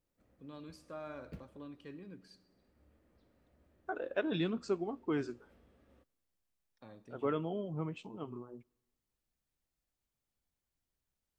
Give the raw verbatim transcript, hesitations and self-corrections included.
No anúncio tá, tá falando que é Linux? Cara, era Linux alguma coisa. Ah, entendi. Agora eu não, realmente não lembro, mas...